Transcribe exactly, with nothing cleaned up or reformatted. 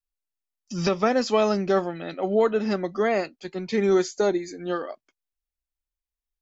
The Venezuelan government awarded him a grant to continue his studies in Europe.